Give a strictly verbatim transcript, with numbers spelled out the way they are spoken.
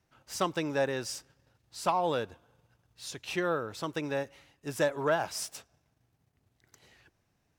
something that is solid, secure, something that is at rest.